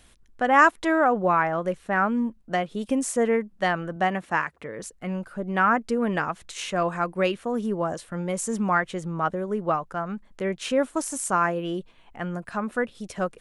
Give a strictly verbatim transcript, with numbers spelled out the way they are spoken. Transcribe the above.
But after a while they found that he considered them the benefactors and could not do enough to show how grateful he was for Missus March's motherly welcome, their cheerful society, and the comfort he took